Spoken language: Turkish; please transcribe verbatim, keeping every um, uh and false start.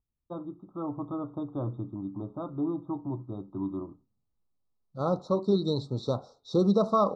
Gittik ve o fotoğrafı tekrar çekindik mesela. Beni çok mutlu etti bu durum. Ha, çok ilginçmiş ya. Şey, bir defa